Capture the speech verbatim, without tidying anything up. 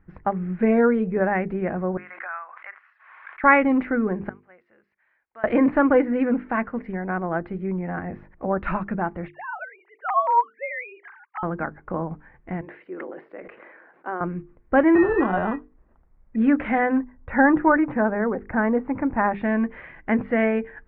a very good idea of a way to go. It's tried and true in some places. But in some places, even faculty are not allowed to unionize or talk about their salaries. It's all very oligarchical and feudalistic. Um, but in the meanwhile, you can turn toward each other with kindness and compassion and say,